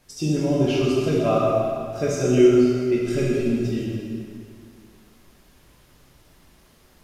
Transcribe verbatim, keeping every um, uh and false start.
signalement des choses très graves, très sérieuses et très définitives.